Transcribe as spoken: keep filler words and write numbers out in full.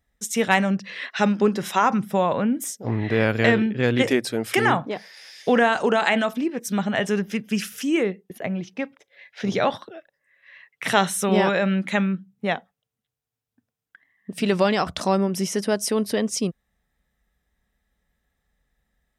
hier rein und haben bunte Farben vor uns. Um der Real- ähm, Realität zu entfliehen. Genau. Ja. Oder, oder einen auf Liebe zu machen. Also wie, wie viel es eigentlich gibt, finde ich auch krass. So, ja. Ähm, kann, ja. Viele wollen ja auch träumen, um sich Situationen zu entziehen.